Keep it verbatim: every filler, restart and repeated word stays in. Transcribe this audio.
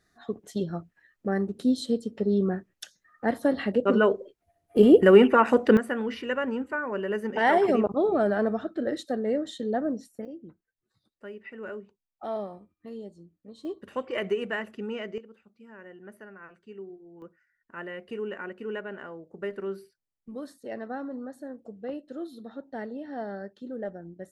حطيها. ما عندكيش هاتي كريمة. عارفة الحاجات طب اللي لو ايه. لو ينفع احط مثلا وش لبن ينفع ولا لازم قشطه ايوه، ما وحليب؟ هو انا أنا بحط القشطة اللي هي وش اللبن السائل. طيب حلو قوي. اه هي دي ماشي. بتحطي قد ايه بقى؟ الكميه قد ايه اللي بتحطيها على ال- مثلا على الكيلو، على كيلو على كيلو لبن او كوبايه رز؟ بصي انا بعمل مثلا كوباية رز بحط عليها كيلو لبن بس.